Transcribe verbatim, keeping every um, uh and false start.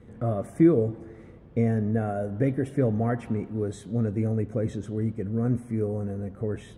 uh, fuel. And uh, Bakersfield March Meet was one of the only places where you could run fuel, and then of course